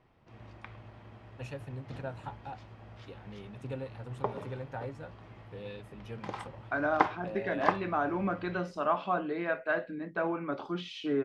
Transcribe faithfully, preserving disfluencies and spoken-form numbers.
انا شايف ان انت كده هتحقق يعني النتيجه اللي هتوصل للنتيجه اللي انت عايزها في في الجيم بصراحه. انا حد كان قال آه، لي معلومه كده الصراحه، اللي هي بتاعت ان انت اول ما تخش